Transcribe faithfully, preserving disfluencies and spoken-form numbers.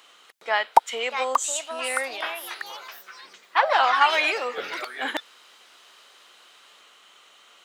Got tables, Got tables here. here. Yeah. Hello, how are you?